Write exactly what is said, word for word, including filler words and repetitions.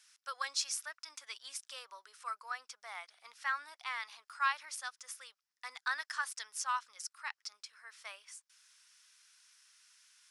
But when she slipped into the east gable before going to bed and found that Anne had cried herself to sleep, an unaccustomed softness crept into her face.